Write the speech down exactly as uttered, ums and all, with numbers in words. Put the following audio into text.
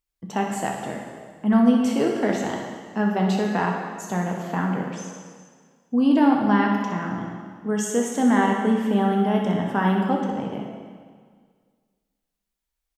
the tech sector, and only two percent of venture-backed startup founders. We don't lack talent. We're systematically failing to identify and cultivate it.